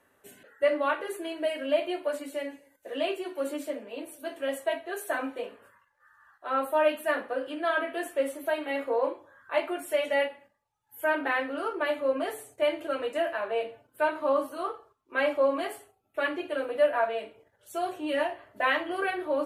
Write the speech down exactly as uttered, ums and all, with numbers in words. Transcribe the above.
Then what is meant by relative position? Relative position means with respect to something. Uh, for example, in order to specify my home, I could say that from Bangalore, my home is ten kilometers away. From Hosur, my home is twenty kilometers away. So here, Bangalore and Hosur